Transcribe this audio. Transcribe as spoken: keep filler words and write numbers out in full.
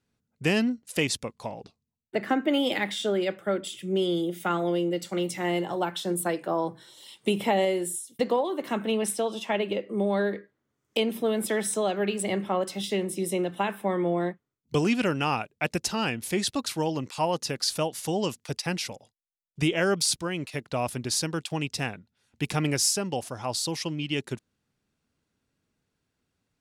Then Facebook called. The company actually approached me following the twenty ten election cycle because the goal of the company was still to try to get more influencers, celebrities, and politicians using the platform more. Believe it or not, at the time, Facebook's role in politics felt full of potential. The Arab Spring kicked off in December twenty ten, becoming a symbol for how social media could